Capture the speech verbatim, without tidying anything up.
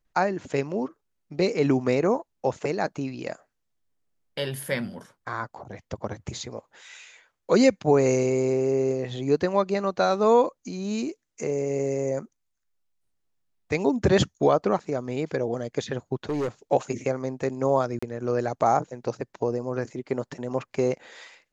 A, el fémur, B, el húmero o C, la tibia. El fémur. Ah, correcto, correctísimo. Oye, pues yo tengo aquí anotado y eh, tengo un tres cuatro hacia mí, pero bueno, hay que ser justo y oficialmente no adiviné lo de la paz, entonces podemos decir que nos tenemos que